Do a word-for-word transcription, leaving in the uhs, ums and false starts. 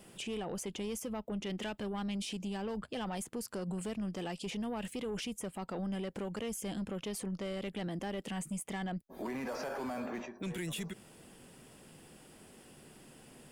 Cei la O S C E se va concentra pe oameni și dialog. El a mai spus că guvernul de la Chișinău ar fi reușit să facă unele progrese în procesul de reglementare transnistreană. În principiu,